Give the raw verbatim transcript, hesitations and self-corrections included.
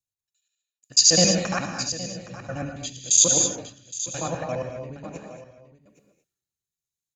The same class is the soul,